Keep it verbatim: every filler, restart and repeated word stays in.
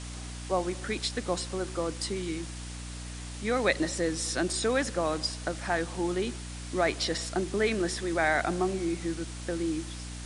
while we preach the gospel of God to you. You are witnesses, and so is God, of how holy, righteous, and blameless we were among you who believed.